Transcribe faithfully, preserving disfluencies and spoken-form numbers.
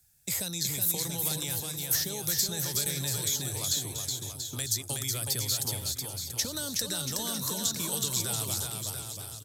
Mechanizmy formovania všeobecného verejného súhlasu medzi obyvateľstvom. Čo nám teda Noam Chomsky odovzdáva?